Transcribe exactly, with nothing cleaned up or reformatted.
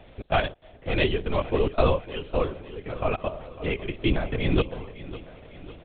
¿sabes? En ellos tenemos por un lado el sol, que nos habla de Cristina teniendo